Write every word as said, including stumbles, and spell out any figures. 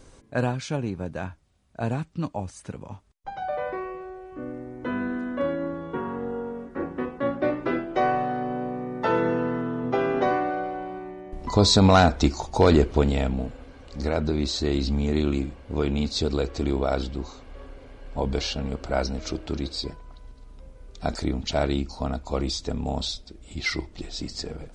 Raša livada, ratno ostrvo. Ko se mlati, ko kolje po njemu, gradovi se izmirili, vojnici odleteli u vazduh, obešani o prazne čuturice, a krijumčari ikona koriste most i šuplje siceve.